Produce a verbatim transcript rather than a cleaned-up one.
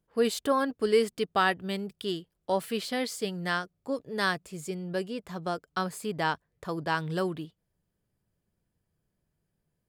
ꯍ꯭ꯌꯨꯁꯇꯟ police ꯗꯤꯄꯥꯔꯠꯃꯦꯟꯠꯀꯤ ꯑꯣꯐꯤꯁꯔꯁꯤꯡꯅ ꯀꯨꯞꯅ ꯊꯤꯖꯤꯟꯕꯒꯤ ꯊꯕꯛ ꯑꯁꯤꯗ ꯊꯧꯗꯥꯡ ꯂꯧꯔꯤ꯫